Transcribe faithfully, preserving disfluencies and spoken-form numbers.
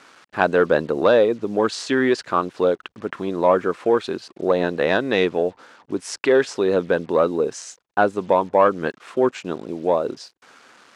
Had there been delay, the more serious conflict between larger forces, land and naval, would scarcely have been bloodless, as the bombardment fortunately was.